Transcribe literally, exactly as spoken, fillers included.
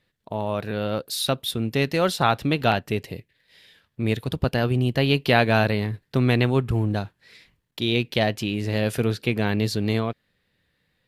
और अ, सब सुनते थे और साथ में गाते थे। मेरे को तो पता भी नहीं था ये क्या गा रहे हैं, तो मैंने वो ढूंढा कि ये क्या चीज़ है, फिर उसके गाने सुने और